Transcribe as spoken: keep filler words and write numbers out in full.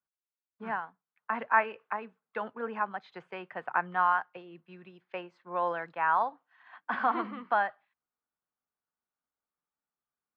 Yeah. I I I don't really have much to say because I'm not a beauty face roller gal. Um, but